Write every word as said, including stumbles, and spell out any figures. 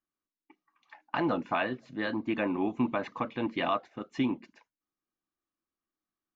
Andernfalls werden die Ganoven bei Scotland Yard verzinkt.